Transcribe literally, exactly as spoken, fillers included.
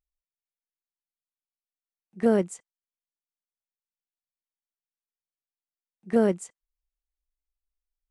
goods, goods.